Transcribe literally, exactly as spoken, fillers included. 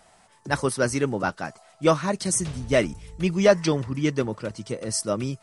نخست وزیر موقت یا هر کس دیگری میگوید جمهوری دموکراتیک اسلامی